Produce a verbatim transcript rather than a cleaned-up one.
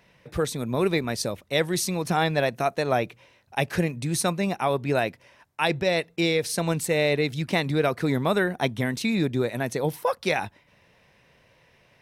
I personally would motivate myself. Every single time that I thought that like I couldn't do something, I would be like, I bet if someone said, if you can't do it, I'll kill your mother, I guarantee you you'll do it. And I'd say, oh, fuck yeah.